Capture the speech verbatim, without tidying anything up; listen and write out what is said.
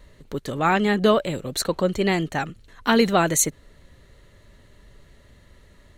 putovanja do europskog kontinenta, ali dvadeset